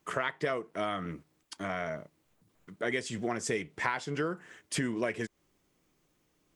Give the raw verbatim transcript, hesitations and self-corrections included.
cracked out, um, uh, I guess you want to say passenger to like his